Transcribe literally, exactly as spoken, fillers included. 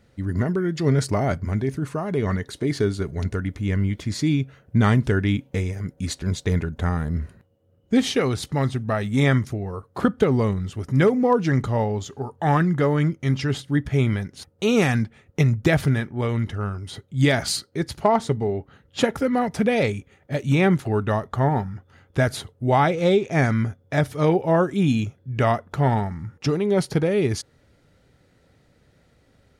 Remember to join us live Monday through Friday on X Spaces at one thirty p.m. U T C, nine thirty a.m. Eastern Standard Time. This show is sponsored by Yam four, crypto loans with no margin calls or ongoing interest repayments, and indefinite loan terms. Yes, it's possible. Check them out today at yam four dot com. That's Y A M F O R E dot com. Joining us today is